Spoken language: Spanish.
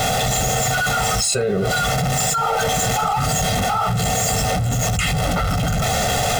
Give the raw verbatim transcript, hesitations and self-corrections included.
cero.